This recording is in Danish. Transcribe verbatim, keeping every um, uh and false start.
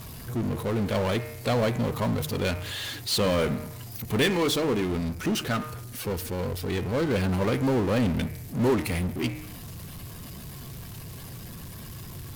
Guben og Kolding, der var ikke, der var ikke noget at komme efter der. Så øh, på den måde, så var det jo en pluskamp for, for, for Jeppe Højbjerg. Han holder ikke mål ren, men mål kan han jo ikke